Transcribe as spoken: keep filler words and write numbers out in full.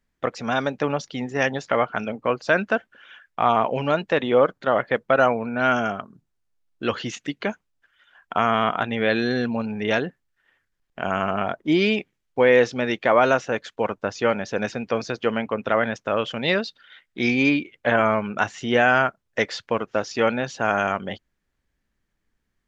aproximadamente unos quince años trabajando en call center. Ah, uno anterior trabajé para una logística ah, a nivel mundial. Ah, y pues me dedicaba a las exportaciones. En ese entonces yo me encontraba en Estados Unidos y am, hacía exportaciones a México.